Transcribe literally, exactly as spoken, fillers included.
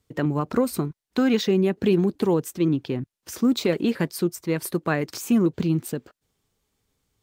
этому вопросу, то решение примут родственники. В случае их отсутствия вступает в силу принцип